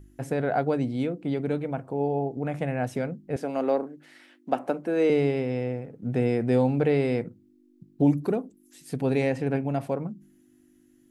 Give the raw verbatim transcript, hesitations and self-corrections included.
hacer Agua di Gio, que yo creo que marcó una generación. Es un olor bastante de, de, de hombre pulcro, si se podría decir de alguna forma.